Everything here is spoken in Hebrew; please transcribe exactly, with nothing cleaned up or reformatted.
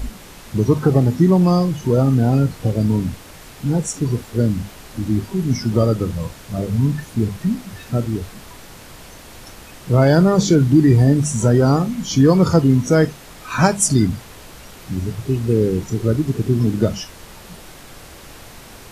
בזאת כוונתי לומר שהוא היה מעט פרנוי, מעט סכיזופרני, ובייחוד משוגע לדבר, רעיון כפייתי אחד ויחיד. רעיינה של בילי הנקס זה היה שיום אחד הוא ימצא את הצליל, וזה כתוב, צריך להגיד, זה כתוב מודגש.